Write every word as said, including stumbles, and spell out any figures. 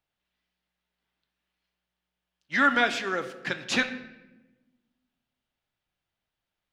Your measure of contentment